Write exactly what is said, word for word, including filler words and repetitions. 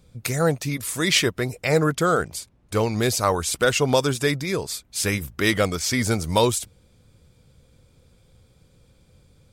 guaranteed free shipping and returns. Don't miss our special Mother's Day deals. Save big on the season's most